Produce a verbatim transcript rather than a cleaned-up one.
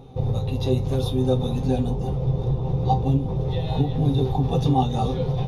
बाकीच्या इतर सुविधा बघितल्यानंतर आपण खूप म्हणजे खूपच मागे आहोत.